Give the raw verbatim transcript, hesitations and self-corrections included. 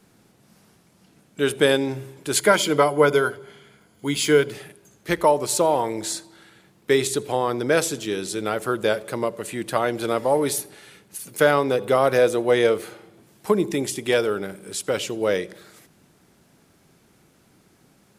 There's been discussion about whether we should pick all the songs based upon the messages, and I've heard that come up a few times, and I've always found that God has a way of putting things together in a, a special way.